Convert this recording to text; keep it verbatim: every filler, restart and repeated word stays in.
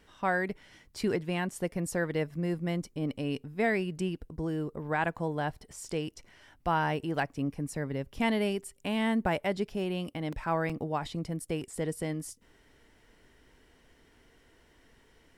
hard to advance the conservative movement in a very deep blue radical left state by electing conservative candidates and by educating and empowering Washington state citizens.